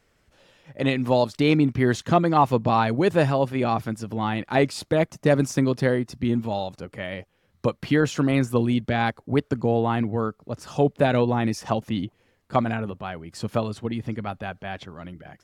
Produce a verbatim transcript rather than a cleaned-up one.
And it involves Dameon Pierce coming off a bye with a healthy offensive line. I expect Devin Singletary to be involved, okay? But Pierce remains the lead back with the goal line work. Let's hope that O-line is healthy coming out of the bye week. So, fellas, what do you think about that batch of running backs?